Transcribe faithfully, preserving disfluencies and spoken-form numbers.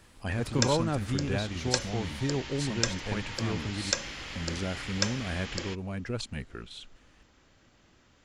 Het coronavirus zorgt voor veel onrust en veel van jullie. In this afternoon I had to go to my dressmakers.